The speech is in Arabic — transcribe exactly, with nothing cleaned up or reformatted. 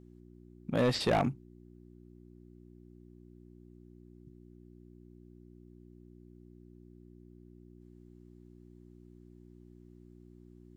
ماشي يا عم.